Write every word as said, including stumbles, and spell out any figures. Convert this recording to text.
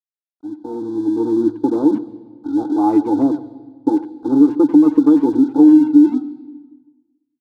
I'm holding in the middle of this today, and what lies ahead. So, I'm going to switch from Mister Blake with the O G.